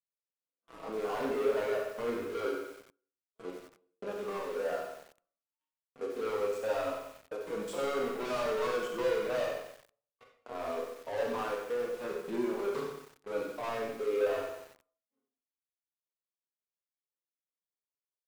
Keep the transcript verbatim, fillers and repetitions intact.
I mean, I did. I got pretty good. Nothing wrong with that. But there was uh, a concern when I was growing up. Uh, all my parents had to do was go and find the uh,